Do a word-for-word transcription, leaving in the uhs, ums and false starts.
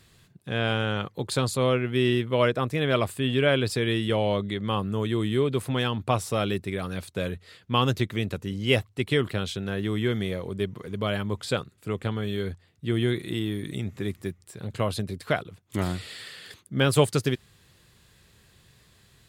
Eh, och sen så har vi varit, antingen är vi alla fyra eller så är det jag, Manne och Jojo. Då får man ju anpassa lite grann efter. Manne tycker vi inte att det är jättekul kanske när Jojo är med och det, det bara är en vuxen. För då kan man ju, Jojo är ju inte riktigt, han klarar sig inte riktigt själv. Nej. Men så oftast är vi